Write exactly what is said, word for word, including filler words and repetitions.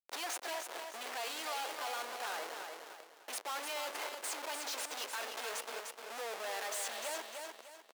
Оркестр Михаила Калантая исполняет симфонический оркестр «Новая Россия»